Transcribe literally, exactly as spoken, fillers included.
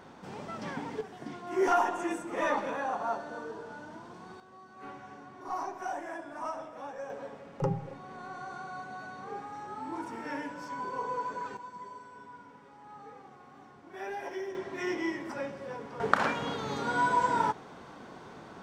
क्या जिसके गया मुझे छोड़ मेरे ही